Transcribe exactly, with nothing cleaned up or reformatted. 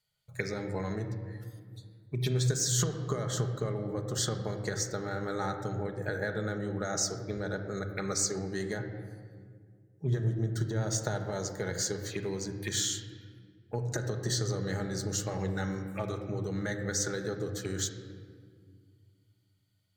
a kezem valamit. Úgyhogy most ezt sokkal-sokkal óvatosabban kezdtem el, mert látom, hogy erre nem jó rászokni, mert ennek nem lesz jó vége. Ugyanúgy, mint ugye a Star Wars Galaxy of Heroes itt is, ott, tehát ott is az a mechanizmus van, hogy nem adott módon megveszel egy adott hőst,